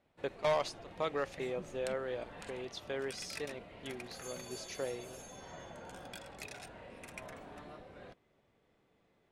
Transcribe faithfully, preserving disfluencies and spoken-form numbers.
The karst topography of the area creates very scenic views along this trail.